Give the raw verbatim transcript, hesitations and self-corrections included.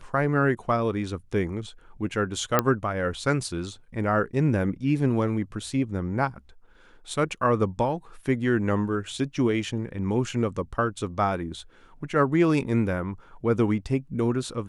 primary qualities of things which are discovered by our senses and are in them even when we perceive them not. Such are the bulk, figure, number, situation, and motion of the parts of bodies, which are really in them, whether we take notice of